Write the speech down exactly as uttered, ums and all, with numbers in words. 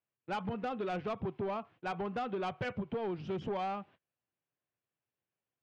l'abondance de la joie pour toi, l'abondance de la paix pour toi ce soir.